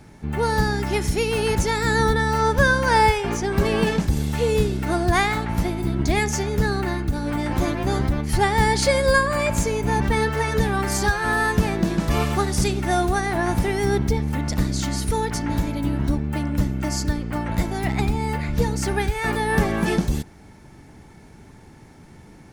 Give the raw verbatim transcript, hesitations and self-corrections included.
Walk your feet down all the way to leave people laughing and dancing all night long, and then the flashing lights, see the band playing their own song, and you wanna see the world through different eyes just for tonight, and you're hoping that this night won't ever end. You'll surrender if you